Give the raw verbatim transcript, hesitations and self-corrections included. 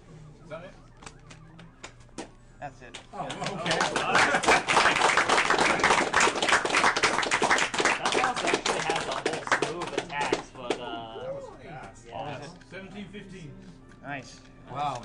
Is that it? That's it. Oh, okay. That boss actually has a whole slew of attacks, but uh, that was fast. Yeah. seventeen fifteen. Nice. Wow.